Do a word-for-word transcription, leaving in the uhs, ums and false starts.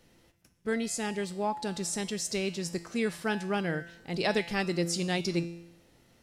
Bernie Sanders walked onto center stage as the clear front runner, and the other candidates united against